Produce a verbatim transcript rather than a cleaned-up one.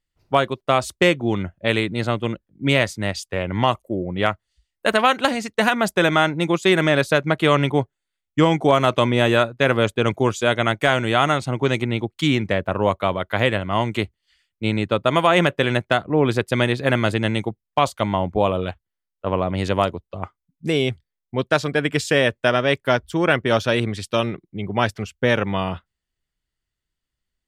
vaikuttaa spegun, eli niin sanotun miesnesteen makuun. Ja tätä vaan lähdin sitten hämmästelemään niin kuin siinä mielessä, että mäkin olen niin kuin jonkun anatomia- ja terveystiedon kurssin aikanaan käynyt, ja ananas on kuitenkin niin kuin kiinteitä ruokaa, vaikka hedelmä onkin. Niin, niin tota, mä vaan ihmettelin, että luulisin, että se menisi enemmän sinne niin kuin paskanmaun puolelle tavallaan, mihin se vaikuttaa. Niin, mutta tässä on tietenkin se, että mä veikkaan, että suurempi osa ihmisistä on niin kuin maistunut spermaa